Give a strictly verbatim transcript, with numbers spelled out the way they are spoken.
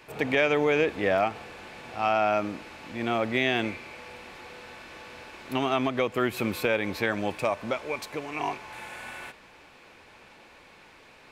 Together with it, yeah. Um, you know, again, I'm, I'm gonna go through some settings here and we'll talk about what's going on.